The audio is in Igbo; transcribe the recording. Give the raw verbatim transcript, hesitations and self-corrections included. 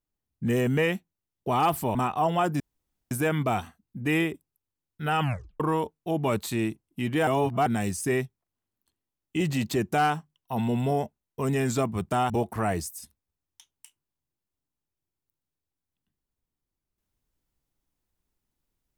na-eme kwa afọ ma ọnwa Disemba dị na mkpụrụ ụbọchị iri abụọ na ise iji cheta ọmụmụ onye nzọpụta bụ Kraịst.